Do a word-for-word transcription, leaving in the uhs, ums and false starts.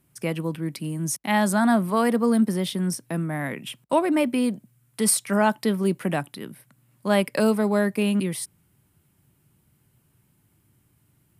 scheduled routines as unavoidable impositions emerge. Or we may be destructively productive, like overworking your